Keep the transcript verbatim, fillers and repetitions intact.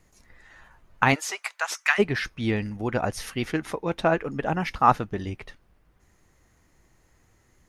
Einzig das Geigespielen wurde als Frevel verurteilt und mit einer Strafe belegt.